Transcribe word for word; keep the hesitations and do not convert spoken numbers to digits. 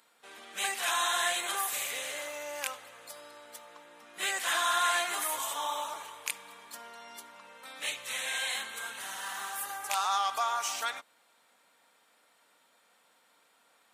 Make I no fail, make I no fall, make them no laugh. Baba Shani.